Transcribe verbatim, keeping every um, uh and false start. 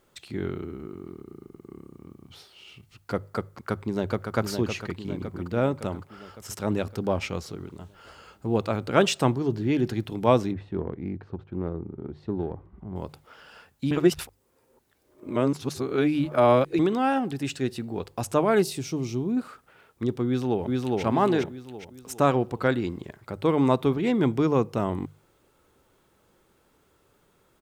как, как, как не знаю, как, как, как Сочи какие-нибудь, да, там, со стороны Артыбаша особенно. Вот. А раньше там было две или три турбазы и все, и, собственно, село. Вот. И весь и, а, имена две тысячи третий год оставались еще в живых. Мне повезло. повезло. Шаманы повезло, повезло. Старого поколения, которым на то время было там